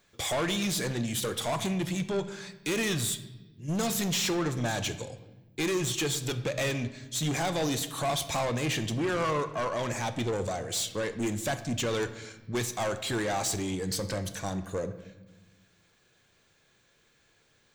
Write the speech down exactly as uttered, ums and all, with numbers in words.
parties and then you start talking to people, it is nothing short of magical. It is just the, and so you have all these cross-pollinations. We are our, our own happy little virus, right? We infect each other with our curiosity and sometimes con crud.